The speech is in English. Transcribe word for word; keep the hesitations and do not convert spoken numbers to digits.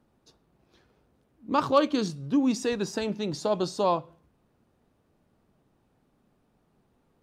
Machlokes, do we say the same thing, Saba saw